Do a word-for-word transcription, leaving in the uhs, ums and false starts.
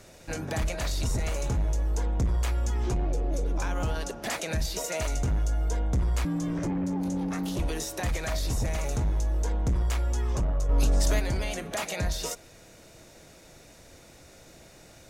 I'm back and now she saying, I roll up the pack and now she saying, I keep it a stack and now she saying, spend a minute back and now she saying.